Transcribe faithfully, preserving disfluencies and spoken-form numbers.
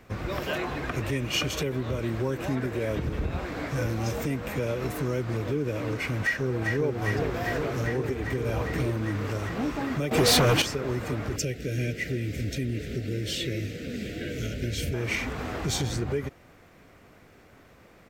Again, it's just everybody working together. And I think uh, if we're able to do that, which I'm sure we will be, uh, we'll get a good outcome and uh, make it such that we can protect the hatchery and continue to produce uh, uh, these fish. This is the biggest